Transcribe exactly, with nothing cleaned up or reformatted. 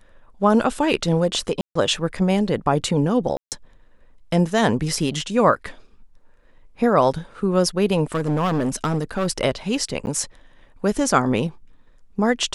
won a fight in which the English were commanded by two nobles, and then besieged York. Harold, who was waiting for the Normans on the coast at Hastings, with his army, marched